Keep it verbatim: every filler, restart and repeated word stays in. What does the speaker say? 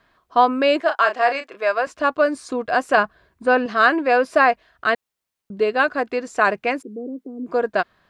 हो मेघ आधारीत वेवस्थापन सूट आसा जो ल्हान वेवसाय आनी उद्देगां खातीर सारकेंच बरो काम करता.